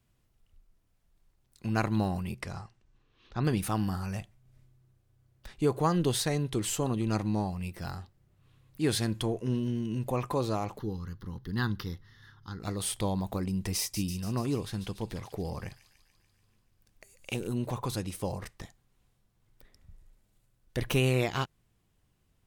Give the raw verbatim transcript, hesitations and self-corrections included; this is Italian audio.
un'armonica a me mi fa male. Io quando sento il suono di un'armonica, io sento un, un qualcosa al cuore proprio, neanche allo stomaco, all'intestino, no, io lo sento proprio al cuore. È un qualcosa di forte. Perché ha,